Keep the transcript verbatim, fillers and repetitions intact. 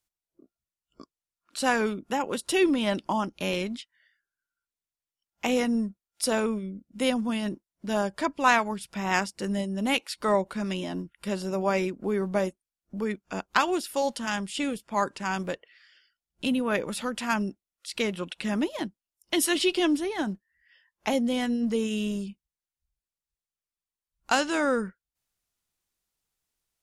so that was two men on edge. And so then when the couple hours passed, and then the next girl come in, because of the way we were both, we, uh, I was full-time, she was part-time, but anyway, it was her time scheduled to come in. And so she comes in, and then the other